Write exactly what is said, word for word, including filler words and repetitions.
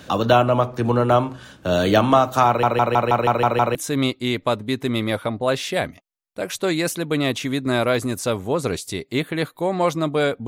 අවදානමක් තිබුණා නම් යම් ආකාරයක и подбитыми мехом плащами. Так что, если бы не очевидная разница в возрасте, их легко можно бы